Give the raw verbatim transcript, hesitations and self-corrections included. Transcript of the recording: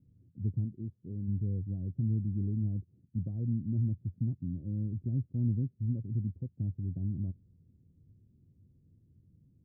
bekannt ist. Und äh, ja, jetzt haben wir die Gelegenheit, die beiden nochmal zu schnappen. Äh, gleich vorneweg, sie sind auch unter die Podcaster gegangen, aber